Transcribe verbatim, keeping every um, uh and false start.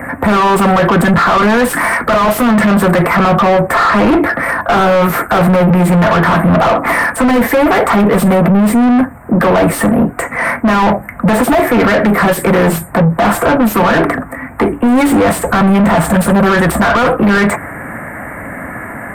pills and liquids and powders, but also in terms of the chemical type of, of magnesium that we're talking about. So my favorite type is magnesium glycinate. Now, this is my favorite because it is the best absorbed, the easiest on the intestine, so in other words, it's not real irritating.